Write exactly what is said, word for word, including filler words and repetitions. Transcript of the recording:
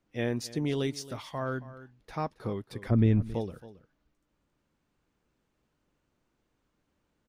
and stimulates the hard top coat to come in fuller.